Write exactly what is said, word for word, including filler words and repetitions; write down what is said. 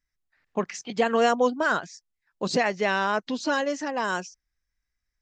porque es que ya no damos más. O sea, ya tú sales a las